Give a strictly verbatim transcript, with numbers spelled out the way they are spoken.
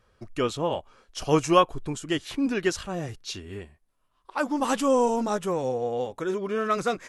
웃겨서 저주와 고통 속에 힘들게 살아야 했지. 아이고 맞아 맞아. 그래서 우리는 항상